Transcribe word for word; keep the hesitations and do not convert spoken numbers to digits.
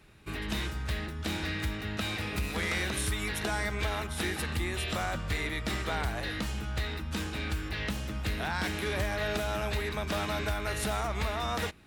Well, it seems like a month since I kissed my baby goodbye. I could have a lot of women, but I'm not some other